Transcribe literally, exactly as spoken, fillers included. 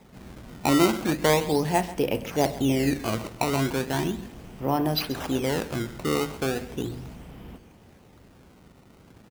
I know people who have the exact name of Alan Gordon, Ronald Susilo, and Phil Ho Ping.